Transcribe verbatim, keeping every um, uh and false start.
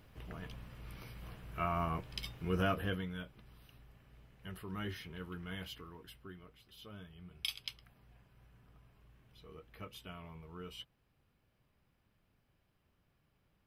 plant. Uh, without having that information, every master looks pretty much the same, and so that cuts down on the risk.